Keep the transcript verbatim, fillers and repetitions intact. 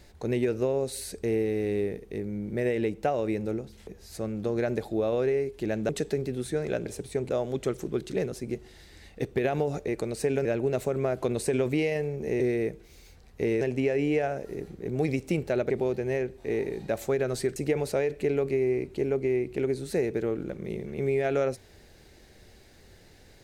Con ellos dos eh, eh, me he deleitado viéndolos. Son dos grandes jugadores que le han dado mucho a esta institución y la recepción que ha dado mucho al fútbol chileno. Así que esperamos eh, conocerlos de alguna forma, conocerlos bien. Eh, eh, en el día a día eh, es muy distinta a la que puedo tener eh, de afuera, ¿no es cierto? Sí que vamos a ver qué es lo que, qué es lo que, qué es lo que sucede, pero la, mi, mi, mi valor